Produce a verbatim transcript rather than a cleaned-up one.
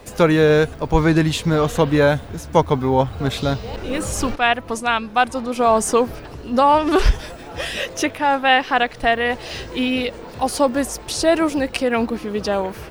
Historię opowiedzieliśmy o sobie, spoko było, myślę. Jest super, poznałam bardzo dużo osób, no ciekawe charaktery i osoby z przeróżnych kierunków i wydziałów.